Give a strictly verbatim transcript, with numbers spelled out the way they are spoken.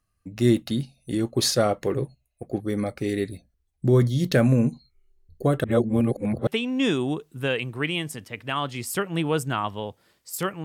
geeti ey'oku Saapolo okuva e Makerere. Bw'ogiyitamu kwata. They knew the ingredients and technology certainly was novel, certainly